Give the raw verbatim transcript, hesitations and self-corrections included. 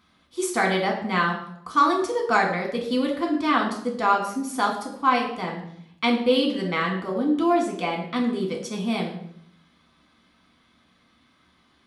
He started up now, calling to the gardener that he would come down to the dogs himself to quiet them, and bade the man go indoors again and leave it to him.